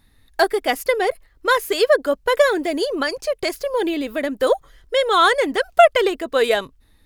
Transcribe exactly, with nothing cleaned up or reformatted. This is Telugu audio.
ఒక కస్టమర్ మా సేవ గొప్పగా ఉందని మంచి టెస్టిమోనియల్ ఇవ్వడంతో మేము ఆనందం పట్టలేకపోయాం.